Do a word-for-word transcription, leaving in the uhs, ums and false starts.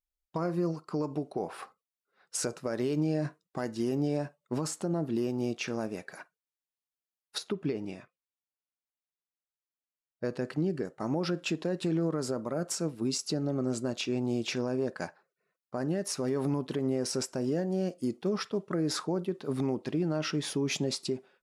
Павел Клобуков. Сотворение, падение, восстановление человека. Вступление. Эта книга поможет читателю разобраться в истинном назначении человека, понять свое внутреннее состояние и то, что происходит внутри нашей сущности